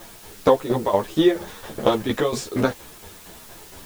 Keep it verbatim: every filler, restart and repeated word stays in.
talking about here, uh, because the